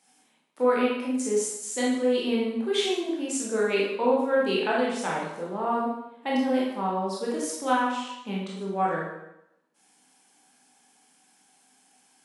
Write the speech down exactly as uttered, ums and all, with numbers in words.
for it consists simply in pushing the piece of gurry over the other side of the log until it falls with a splash into the water.